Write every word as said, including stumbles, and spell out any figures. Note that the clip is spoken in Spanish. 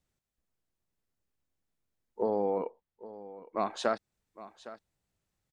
O, o, no, ya, no, ya.